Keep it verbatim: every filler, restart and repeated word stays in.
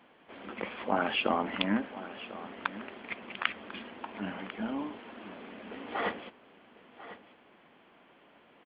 Put the flash on here. There we go.